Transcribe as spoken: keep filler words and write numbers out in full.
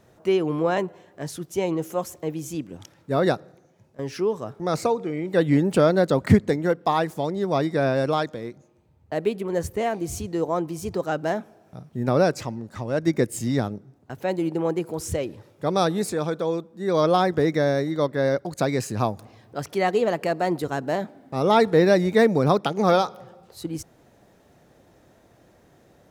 au moins un soutien, une force invisible. 有一日， un jour, 咁啊修道院嘅院長咧就決定去拜訪呢位嘅拉比。L'abbé du monastère décide de rendre visite au rabbin. 然後咧尋求一啲嘅指引。Afin de lui demander conseil. 咁啊，於是去到呢個拉比嘅呢個嘅屋仔嘅時候， Lorsqu'il arrive à la cabane du rabbin, 啊拉比咧已經喺門口等佢啦。